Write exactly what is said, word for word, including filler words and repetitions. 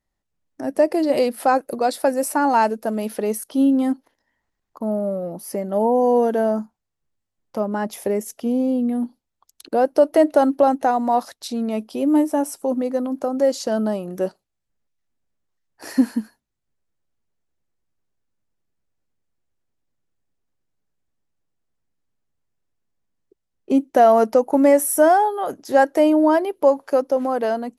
Até que a gente, fa- eu gosto de fazer salada também fresquinha, com cenoura, tomate fresquinho. Agora eu tô tentando plantar uma hortinha aqui, mas as formigas não estão deixando ainda. Então, eu tô começando, já tem um ano e pouco que eu tô morando